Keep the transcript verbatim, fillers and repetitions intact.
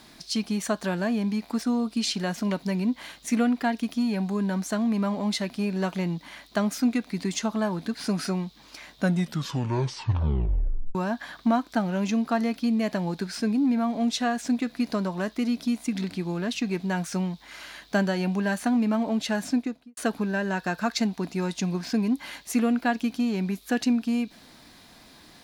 Chiki satrala yembi kuso ki shila sunglap nangin silon karki ki yembu namsang mimang ongsha ki laklen tang sungkyop ki tu chokla utup sungsung. Tandi tu sola sulu. Wa mak tang rangjung kalya ki netang utup sungin mimang ongsha sungkyop ki tondokla teri ki siglil ki gola shugep nangsung. Tanda yembula sang mimang ongsha sungkyop ki sakulla laka kakchen potio jungup sungin silon karki ki yembi tsatim ki